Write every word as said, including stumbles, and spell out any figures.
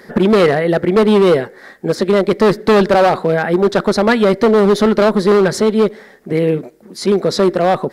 Primera, la primera idea. No se crean que esto es todo el trabajo, hay muchas cosas más y esto no es un solo trabajo, sino una serie de cinco o seis trabajos.